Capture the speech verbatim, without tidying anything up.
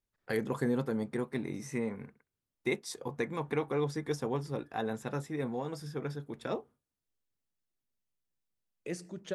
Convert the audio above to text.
Hay otro género también creo que le dicen tech o techno, creo que algo así que se ha vuelto a a lanzar así de moda, no sé si habrás escuchado. He escuchado